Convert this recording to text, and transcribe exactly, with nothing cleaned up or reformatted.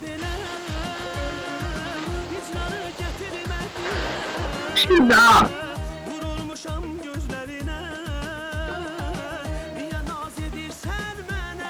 Şimdi ha. Vurulmuşam gözlerine, niye naz edirsen mənə?